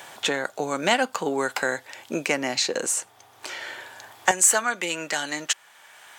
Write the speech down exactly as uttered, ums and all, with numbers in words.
or medical worker Ganeshas. And some are being done in